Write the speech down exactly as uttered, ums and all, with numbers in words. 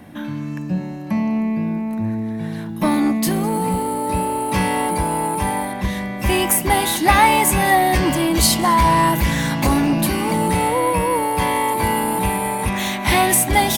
Und du wiegst mich leise in den Schlaf. Und du hältst mich